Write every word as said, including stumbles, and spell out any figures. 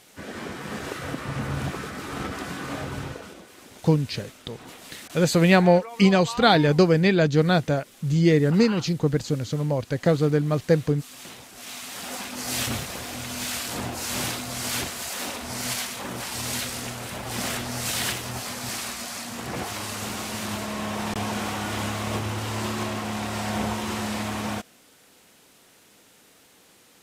concetto. Adesso veniamo in Australia, dove nella giornata di ieri almeno cinque persone sono morte a causa del maltempo in...